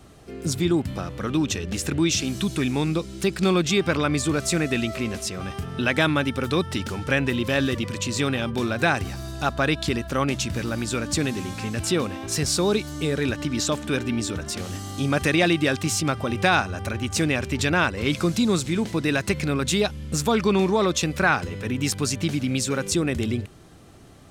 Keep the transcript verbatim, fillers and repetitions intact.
Sviluppa, produce e distribuisce in tutto il mondo tecnologie per la misurazione dell'inclinazione. La gamma di prodotti comprende livelle di precisione a bolla d'aria, apparecchi elettronici per la misurazione dell'inclinazione, sensori e relativi software di misurazione. I materiali di altissima qualità, la tradizione artigianale e il continuo sviluppo della tecnologia svolgono un ruolo centrale per i dispositivi di misurazione dell'inclinazione.